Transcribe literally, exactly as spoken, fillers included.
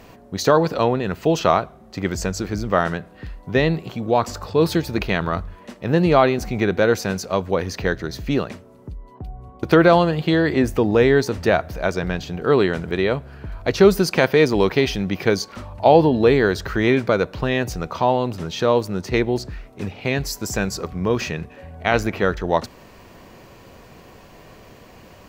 We start with Owen in a full shot to give a sense of his environment, then he walks closer to the camera, and then the audience can get a better sense of what his character is feeling. The third element here is the layers of depth, as I mentioned earlier in the video. I chose this cafe as a location because all the layers created by the plants and the columns and the shelves and the tables enhance the sense of motion as the character walks.